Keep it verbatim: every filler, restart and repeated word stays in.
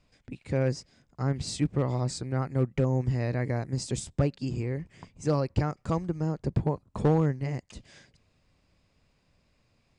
because I'm super awesome, not no dome head. I got Mister Spiky here. He's all like, come to Mount the Coronet.